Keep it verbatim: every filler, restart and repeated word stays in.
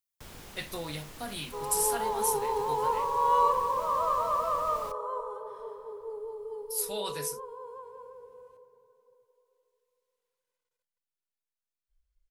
えっとやっぱり映されますね、どこかで。そうです。